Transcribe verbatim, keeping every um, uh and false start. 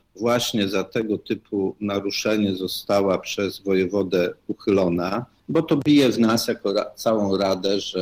właśnie za tego typu naruszenie została przez wojewodę uchylona, bo to bije w nas jako ra- całą Radę, że